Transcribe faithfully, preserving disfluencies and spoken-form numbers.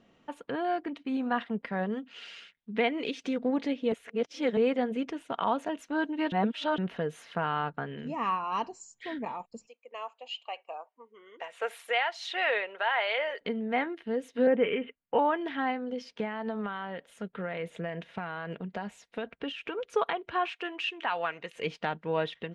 das irgendwie machen können. Wenn ich die Route hier richtig sehe, dann sieht es so aus, als würden wir Hampshire Memphis fahren. Ja, das tun wir auch. Das liegt genau auf der Strecke. Mhm. Das ist sehr schön, weil in Memphis würde ich unheimlich gerne mal zu Graceland fahren. Und das wird bestimmt so ein paar Stündchen dauern, bis ich da durch bin.